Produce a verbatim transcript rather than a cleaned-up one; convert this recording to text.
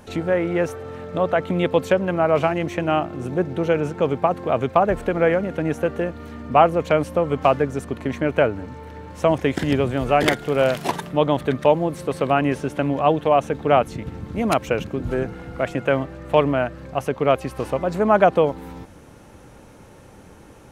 Właściwie jest no, takim niepotrzebnym narażaniem się na zbyt duże ryzyko wypadku, a wypadek w tym rejonie to niestety bardzo często wypadek ze skutkiem śmiertelnym. Są w tej chwili rozwiązania, które mogą w tym pomóc, stosowanie systemu autoasekuracji. Nie ma przeszkód, by właśnie tę formę asekuracji stosować. Wymaga to